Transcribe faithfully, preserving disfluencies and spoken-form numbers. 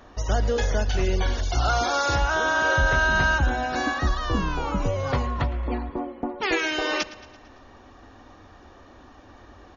Sadosa clean. Ah.